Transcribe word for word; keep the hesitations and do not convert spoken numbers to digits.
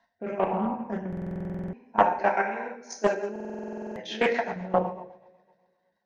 bron yn ar gael sylw edrych arno.